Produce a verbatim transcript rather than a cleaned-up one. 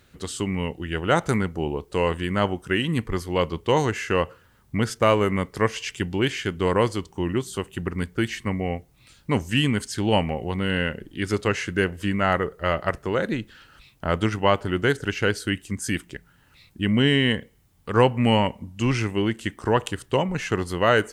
то сумно уявляти не було, то війна в Україні призвела до того, що ми стали на трошечки ближче до розвитку людства в кібернетичному, ну, війни в цілому. Вони, із-за того, що йде війна артилерій, дуже багато людей втрачають свої кінцівки. І ми робимо дуже великі кроки в тому, що розвивається